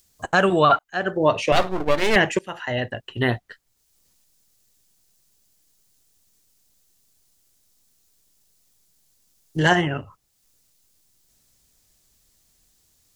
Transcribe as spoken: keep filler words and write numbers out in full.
اروع اروع شعاب مرجانيه هتشوفها في حياتك هناك. لا يا